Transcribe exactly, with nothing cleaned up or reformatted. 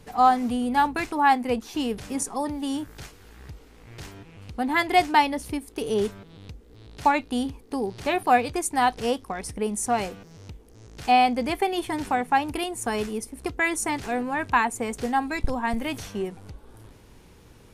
on the number two hundred sheaf is only one hundred minus fifty-eight, forty-two. Therefore, it is not a coarse grain soil. And the definition for fine grain soil is fifty percent or more passes the number two hundred sheaf